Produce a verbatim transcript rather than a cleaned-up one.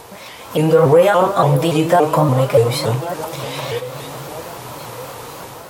in the realm of digital communication.